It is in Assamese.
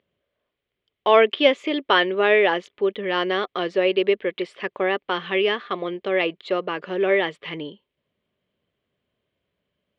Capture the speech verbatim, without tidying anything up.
অৰ্কী আছিল পানৱাৰ ৰাজপুত ৰাণা অজয়দেৱে প্ৰতিষ্ঠা কৰা পাহাৰীয়া সামন্ত ৰাজ্য বাঘলৰ ৰাজধানী।